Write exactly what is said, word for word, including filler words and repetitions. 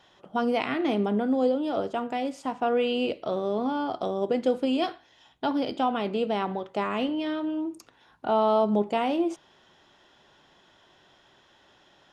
hoang dã này mà nó nuôi giống như ở trong cái safari ở ở bên châu Phi á, nó sẽ cho mày đi vào một cái um, ờ, một cái